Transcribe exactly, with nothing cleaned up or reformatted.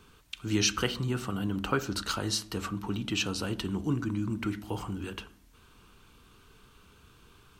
Wir sprechen hier von einem Teufelskreis, der von politischer Seite nur ungenügend durchbrochen wird.